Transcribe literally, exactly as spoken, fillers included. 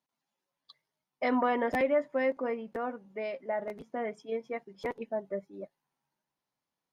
En Buenos Aires fue coeditor de la "Revista de Ciencia Ficción y Fantasía".